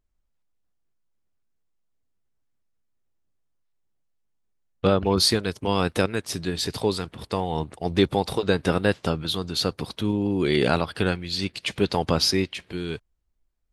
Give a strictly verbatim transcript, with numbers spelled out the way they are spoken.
Bah, moi aussi, honnêtement, Internet, c'est de, c'est trop important. On, on dépend trop d'Internet. T'as besoin de ça pour tout. Et alors que la musique, tu peux t'en passer. Tu peux